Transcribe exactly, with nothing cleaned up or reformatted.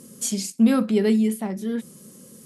其实没有别的意思啊，就是